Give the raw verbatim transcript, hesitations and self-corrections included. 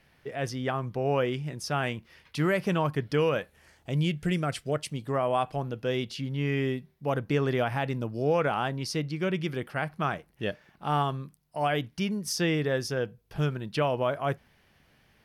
as a young boy and saying, do you reckon I could do it? And you'd pretty much watch me grow up on the beach. You knew what ability I had in the water, and you said, you got to give it a crack, mate. Yeah. Um, I didn't see it as a permanent job. I, I